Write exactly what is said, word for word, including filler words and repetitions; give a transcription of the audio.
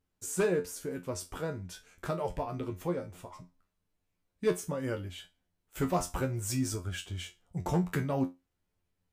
selbst für etwas brennt, kann auch bei anderen Feuer entfachen. Jetzt mal ehrlich, für was brennen Sie so richtig? Und kommt genau